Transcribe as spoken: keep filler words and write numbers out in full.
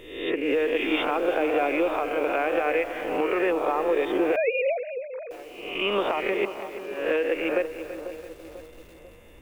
इशाद बताई जा रही है और साथ में बताया जा रहा है मोटरवे हुकाम और रेस्क्यू तीन मुसाफिर तकरीबन